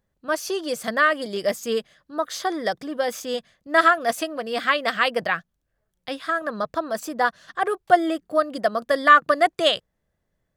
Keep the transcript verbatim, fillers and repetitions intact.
ꯃꯁꯤꯒꯤ ꯁꯅꯥꯒꯤ ꯂꯤꯛ ꯑꯁꯤ ꯃꯛꯁꯜꯂꯛꯂꯤꯕ ꯑꯁꯤ ꯅꯍꯥꯛꯅ ꯑꯁꯦꯡꯕꯅꯤ ꯍꯥꯏꯅ ꯍꯥꯏꯒꯗ꯭ꯔꯥ? ꯑꯩꯍꯥꯛꯅ ꯃꯐꯝ ꯑꯁꯤꯗ ꯑꯔꯨꯞꯄ ꯂꯤꯛ ꯀꯣꯟꯒꯤꯗꯃꯛꯇ ꯂꯥꯛꯄ ꯅꯠꯇꯦ!